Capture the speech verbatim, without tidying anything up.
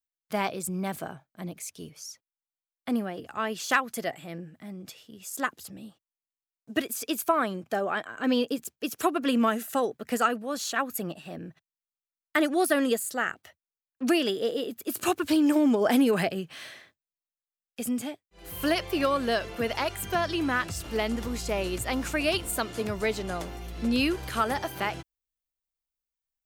There is never an excuse. Anyway, I shouted at him and he slapped me. But it's it's fine, though. I, I mean, it's it's probably my fault because I was shouting at him. And it was only a slap. Really, it, it, it's probably normal anyway. Isn't it? Flip your look with expertly matched blendable shades and create something original. New colour effect.